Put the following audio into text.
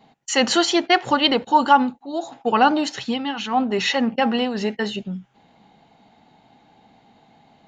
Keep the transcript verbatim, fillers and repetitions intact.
Cette société produit des programmes courts pour l'industrie émergente des chaînes câblées aux États-Unis.